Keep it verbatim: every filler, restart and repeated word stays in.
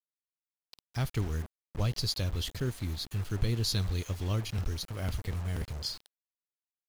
Afterward, whites established curfews and forbade assembly of large numbers of African Americans.